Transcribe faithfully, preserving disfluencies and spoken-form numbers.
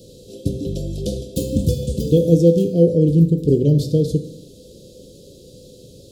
د ازادي او اوریدونکو پروګرام ستاسو